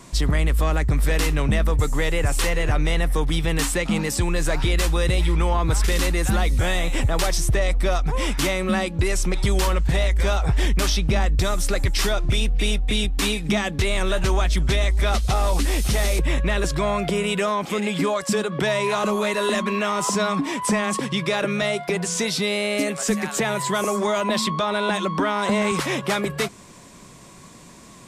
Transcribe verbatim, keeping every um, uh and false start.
Should rain and fall like confetti, no never regret it. I said it, I meant it for even a second. As soon as I get it, well then you know I'ma spin it. It's like bang, now watch it stack up. Game like this make you wanna pack up. No, she got dumps like a truck. Beep, beep, beep, beep. Goddamn, love to watch you back up. Okay, now let's go and get it on. From New York to the Bay, all the way to Lebanon. Sometimes you gotta make a decision. Took her talents around the world, now she ballin' like LeBron. Hey, got me thinking